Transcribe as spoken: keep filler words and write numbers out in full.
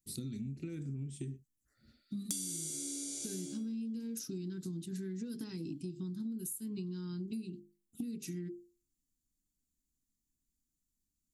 森林之类的东西。嗯，对，他们应该属于那种就是热带地方，他们的森林啊、绿绿植。